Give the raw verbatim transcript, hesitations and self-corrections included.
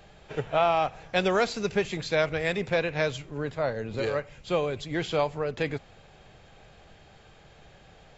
Uh, and the rest of the pitching staff, now Andy Pettitte has retired, is that yeah. right? So it's yourself, right? Take a